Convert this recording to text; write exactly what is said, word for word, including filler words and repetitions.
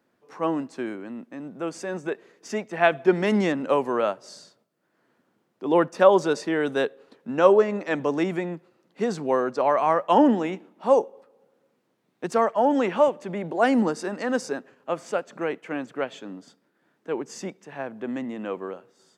prone to, and, and those sins that seek to have dominion over us. The Lord tells us here that knowing and believing His words are our only hope. It's our only hope to be blameless and innocent of such great transgressions that would seek to have dominion over us.